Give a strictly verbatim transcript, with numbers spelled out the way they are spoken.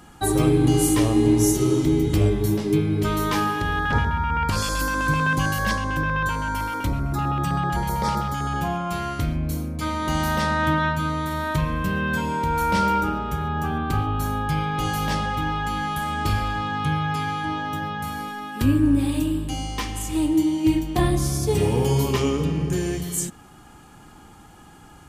真心相印。願你情如白雪。